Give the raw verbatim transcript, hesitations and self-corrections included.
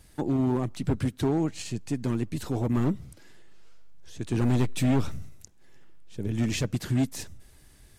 Ou un petit peu plus tôt, c'était dans l'Épître aux Romains. C'était dans mes lectures. J'avais lu le chapitre huit.